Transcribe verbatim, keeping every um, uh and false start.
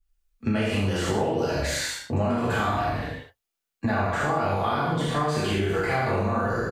making this Rolex one of a kind. Now at trial, I was prosecuted for capital murder,